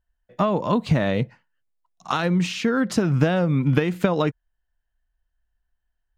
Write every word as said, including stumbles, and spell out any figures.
Oh, okay. I'm sure to them, they felt like